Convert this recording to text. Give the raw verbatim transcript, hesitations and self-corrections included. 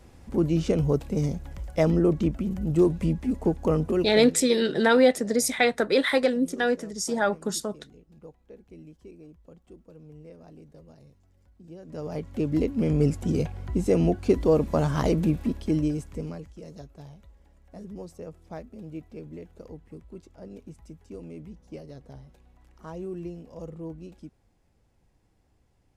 بوزيشن होते हैं املوديبين जो बीपी को कंट्रोल يعني انت ناوية تدرسي حاجة؟ طب ايه الحاجة اللي انت ناوية تدرسيها او الكورسات؟ डॉक्टर के लिखे गई पर्चों पर मिलने वाली दवा है। यह दवाई टेबलेट में मिलती है। इसे मुख्य तौर पर हाई बीपी के लिए इस्तेमाल किया जाता है। एल्मोसेफ फाइव एम जी टेबलेट का उपयोग कुछ अन्य स्थितियों में भी किया जाता है। आयु, लिंग और रोगी की